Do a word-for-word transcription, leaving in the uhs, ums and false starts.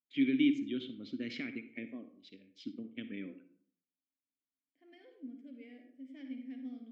举个例子，有什么是在夏天开放的一些是冬天没有的？它没有什么特别在夏天开放的东西。